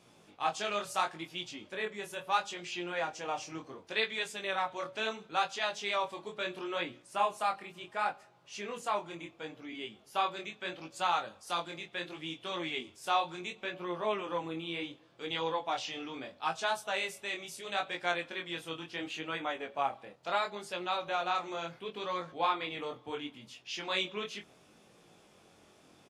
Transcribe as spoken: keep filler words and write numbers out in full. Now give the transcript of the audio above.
acelor sacrificii. Trebuie să facem și noi același lucru. Trebuie să ne raportăm la ceea ce ei au făcut pentru noi. S-au sacrificat și nu s-au gândit pentru ei. S-au gândit pentru țară, s-au gândit pentru viitorul ei, s-au gândit pentru rolul României în Europa și în lume. Aceasta este misiunea pe care trebuie să o ducem și noi mai departe. Trag un semnal de alarmă tuturor oamenilor politici și mă includ și